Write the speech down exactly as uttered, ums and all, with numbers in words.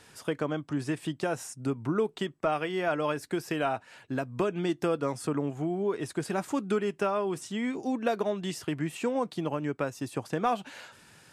Ce serait quand même plus efficace de bloquer Paris. Alors est-ce que c'est la, la bonne méthode hein, selon vous? Est-ce que c'est la faute de l'État aussi ou de la grande distribution qui ne rogne pas assez sur ses marges?